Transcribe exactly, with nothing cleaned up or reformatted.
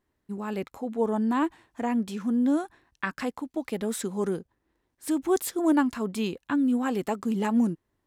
वालेटखौ बरनना रां दिहुन्नो आखाइखौ पकेटआव सोहरो। जोबोद सोमोनांथाव दि आंनि वालेटआ गैलामोन।